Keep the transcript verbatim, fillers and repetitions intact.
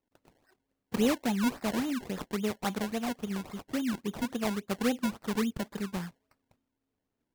При этом мы стараемся, чтобы образовательные системы учитывали потребности рынка труда.